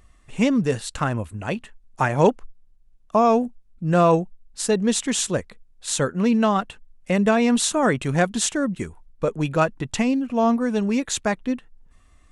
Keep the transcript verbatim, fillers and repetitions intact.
Him this time of night, I hope?" "Oh, no," said Mister Slick, "certainly not, and I am sorry to have disturbed you, but we got detained longer than we expected."